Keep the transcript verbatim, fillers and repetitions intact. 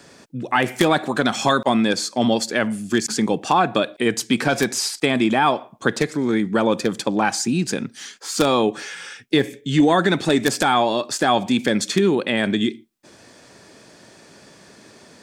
I feel like we're going to harp on this almost every single pod, but it's because it's standing out, particularly relative to last season. So if you are going to play this style style of defense too, and you,